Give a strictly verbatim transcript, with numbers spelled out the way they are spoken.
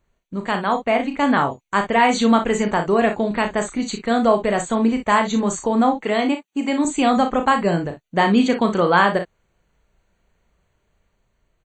No canal Perv Canal, atrás de uma apresentadora com cartaz criticando a operação militar de Moscou na Ucrânia e denunciando a propaganda da mídia controlada